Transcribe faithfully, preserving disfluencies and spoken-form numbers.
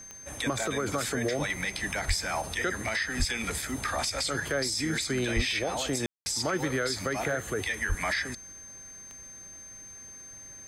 Get Mustard was nice and warm. While you make your duck salad. Get Good. your mushrooms into the food processor. Okay, you've been watching my videos very carefully. Get your mushrooms.